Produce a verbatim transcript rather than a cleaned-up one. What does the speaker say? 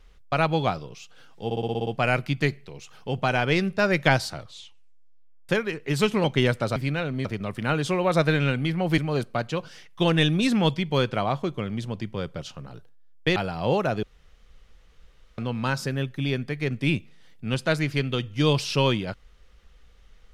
para abogados, o para arquitectos, o para venta de casas. Eso es lo que ya estás haciendo. Al final, eso lo vas a hacer en el mismo mismo despacho, con el mismo tipo de trabajo y con el mismo tipo de personal. Pero a la hora de más en el cliente que en ti. No estás diciendo yo soy